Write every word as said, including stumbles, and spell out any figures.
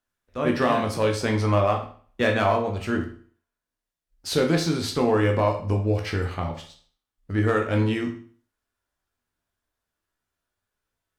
They dramatise things and like that. Yeah, no, I want the truth. So this is a story about the Watcher House. Have you heard? And you...